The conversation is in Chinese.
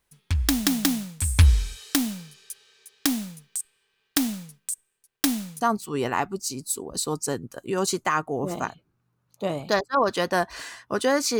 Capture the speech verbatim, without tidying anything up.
这样煮也来不及煮，说真的，尤其大锅饭。对 对, 对，所以我觉得我觉得其